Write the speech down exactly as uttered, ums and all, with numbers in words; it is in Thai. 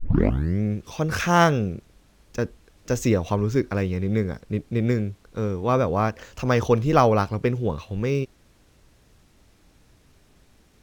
ค่อนข้างจะจะเสียความรู้สึกอะไรอย่างเงี้ยนิดนึงอ่ะนิดนิดนึงเออว่าแบบว่าทำไมคนที่เรารักแล้วเป็นห่วงเขาไม่